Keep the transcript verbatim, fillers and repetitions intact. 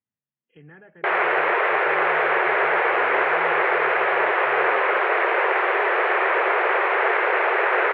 Enara kategoria